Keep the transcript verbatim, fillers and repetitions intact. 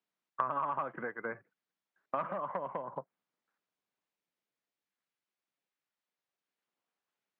아 그래, 그래.